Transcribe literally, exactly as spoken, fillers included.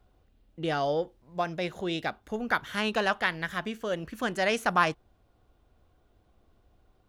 เดี๋ยวบอลไปคุยกับผู้กำกับให้ก็แล้วกันนะคะพี่เฟิร์นพี่เฟิร์นจะได้สบาย